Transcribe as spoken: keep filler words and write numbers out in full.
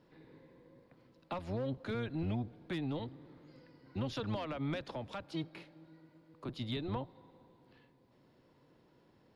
Avouons que nous peinons non seulement à la mettre en pratique quotidiennement,